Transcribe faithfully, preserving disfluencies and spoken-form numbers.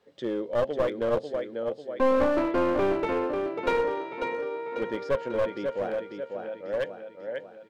to all the white notes, all the white notes, with the exception of that B flat, B flat, all right, all right.